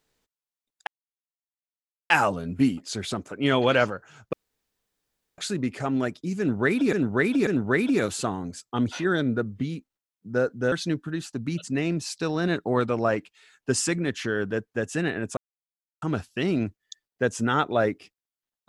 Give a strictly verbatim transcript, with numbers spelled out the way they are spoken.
Alan Beats or something, you know, whatever. But actually become like even radio and radio and radio songs. I'm hearing the beat, the the person who produced the beat's name still in it, or the like the signature that that's in it, and it's like become a thing that's not like